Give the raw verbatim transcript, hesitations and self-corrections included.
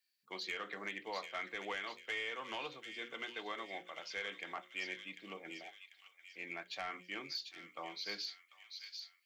Considero que es un equipo bastante bueno, pero no lo suficientemente bueno como para ser el que más tiene títulos en la, en la Champions. Entonces,